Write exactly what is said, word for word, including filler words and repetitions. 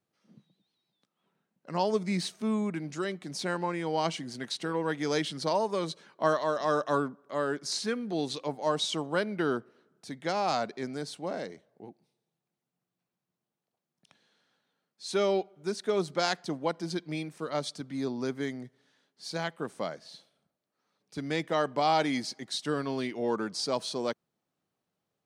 And all of these food and drink and ceremonial washings and external regulations, all of those are, are, are, are, are symbols of our surrender to God in this way. Whoa. So this goes back to what does it mean for us to be a living sacrifice? To make our bodies externally ordered, self-selected.